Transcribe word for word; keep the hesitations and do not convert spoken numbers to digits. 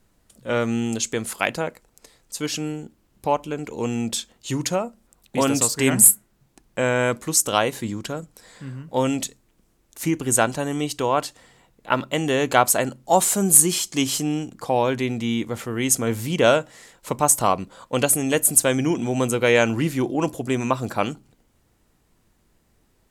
Ähm, das Spiel am Freitag zwischen Portland und Utah. Wie ist und das ausgegangen? Dem äh, plus drei für Utah. Mhm. Und viel brisanter nämlich dort, am Ende gab es einen offensichtlichen Call, den die Referees mal wieder verpasst haben. Und das in den letzten zwei Minuten, wo man sogar ja ein Review ohne Probleme machen kann.